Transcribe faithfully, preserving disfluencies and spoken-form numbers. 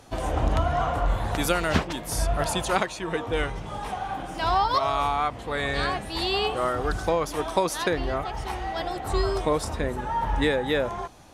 These aren't our seats. Our seats are actually right there. No. Ah, playing. Not B. Alright, we're close. We're close ting, y'all. Section one oh two. Close ting. Yeah, yeah.